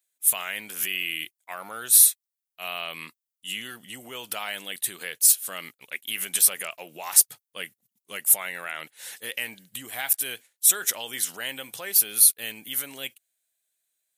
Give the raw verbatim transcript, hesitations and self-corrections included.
find the armors, um, you you will die in like two hits from like even just like a, a wasp like like flying around, and you have to search all these random places, and even like